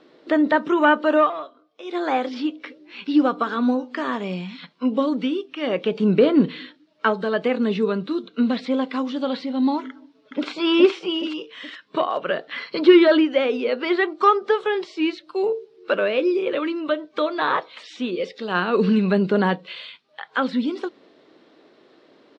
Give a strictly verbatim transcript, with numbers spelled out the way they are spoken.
Intentar provar, però era al·lèrgic i ho va pagar molt car, eh? Vol dir que aquest invent, el de l'eterna joventut, va ser la causa de la seva mort? Sí, sí. Pobre, jo ja li deia, vés en compte, Francisco. Però ell era un inventor nat. Sí, és clar, un inventor nat. Els oients del